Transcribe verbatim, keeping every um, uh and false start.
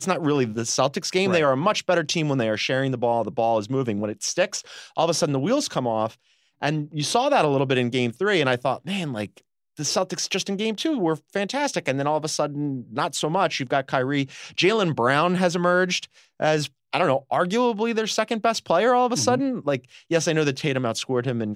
It's not really the Celtics game. Right. They are a much better team when they are sharing the ball. The ball is moving. When it sticks, all of a sudden the wheels come off. And you saw that a little bit in game three. And I thought, man, like the Celtics just in game two were fantastic. And then all of a sudden, not so much. You've got Kyrie. Jaylen Brown has emerged as, I don't know, arguably their second best player all of a mm-hmm. sudden. Like, yes, I know that Tatum outscored him in